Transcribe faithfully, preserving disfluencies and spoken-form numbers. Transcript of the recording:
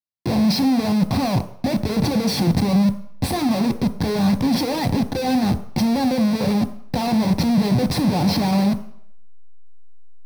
用心良苦，要得这个时间，送互你一家，其实我一家若真正要卖，交互真侪要出外销的。